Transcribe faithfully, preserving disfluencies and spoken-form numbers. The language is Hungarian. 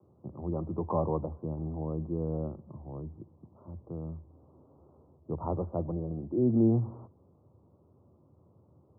hogyan tudok arról beszélni, hogy, hogy hát, jobb házasságban élni, mint égni.